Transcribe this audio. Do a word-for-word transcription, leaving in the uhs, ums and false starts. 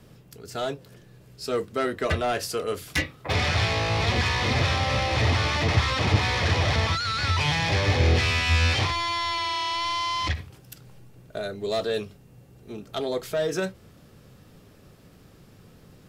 at the time. So where we've got a nice sort of um, we'll add in an analog phaser.